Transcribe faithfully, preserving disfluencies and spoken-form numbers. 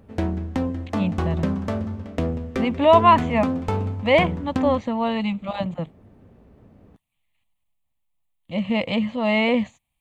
Instagram. Diplomacia. ¿Ves? No todos se vuelven influencers. Eje- Eso es